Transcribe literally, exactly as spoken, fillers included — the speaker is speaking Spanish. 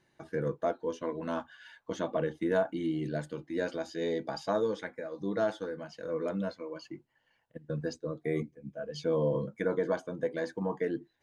hacer o tacos o alguna cosa parecida y las tortillas las he pasado, se han quedado duras o demasiado blandas o algo así. Entonces tengo que intentar eso. Creo que es bastante clave. Es como que el,